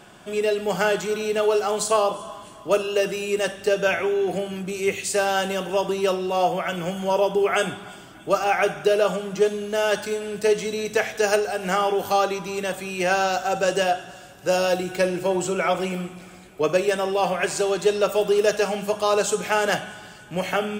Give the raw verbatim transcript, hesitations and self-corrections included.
من المهاجرين والأنصار والذين اتبعوهم بإحسان رضي الله عنهم ورضوا عنه وأعد لهم جنات تجري تحتها الأنهار خالدين فيها أبدا ذلك الفوز العظيم. وبين الله عز وجل فضيلتهم فقال سبحانه: محمد